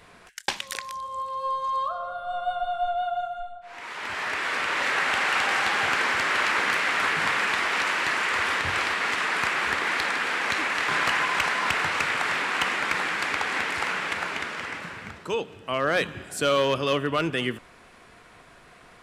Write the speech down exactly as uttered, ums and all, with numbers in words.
Cool. All right. So hello, everyone. Thank you.